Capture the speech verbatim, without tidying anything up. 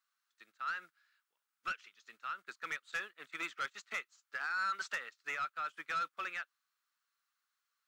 Just in time, well, virtually just in time, because coming up soon, M T V's Greatest Hits. Down the stairs to the archives we go, pulling out